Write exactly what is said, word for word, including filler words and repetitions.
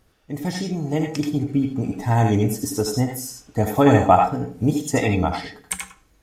In verschiedenen ländlichen Gebieten Italiens ist das Netz der Feuerwache nicht sehr engmaschig.